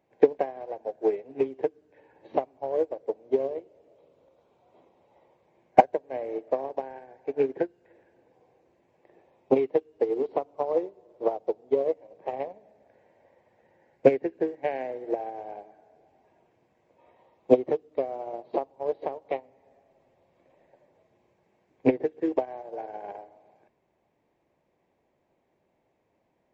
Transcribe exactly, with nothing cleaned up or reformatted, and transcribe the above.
Chúng ta là một quyển nghi thức sám hối và tụng giới. Ở trong này có ba cái nghi thức. Nghi thức tiểu sám hối và tụng giới hàng tháng. Nghi thức thứ hai là nghi thức uh, sám hối sáu căn. Nghi thức thứ ba là